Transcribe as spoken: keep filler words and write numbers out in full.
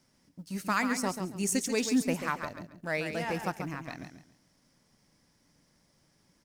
you find you yourself in these situations, they happen, right? Like, yeah, they fucking happen. happen.